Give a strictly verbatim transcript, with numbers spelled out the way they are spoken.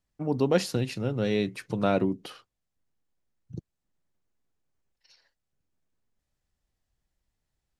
Mudou bastante, né? Não é tipo Naruto.